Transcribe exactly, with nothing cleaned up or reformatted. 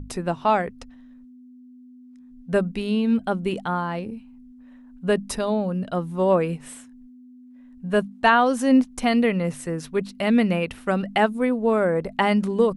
to the heart. The beam of the eye, the tone of voice, the thousand tendernesses which emanate from every word and look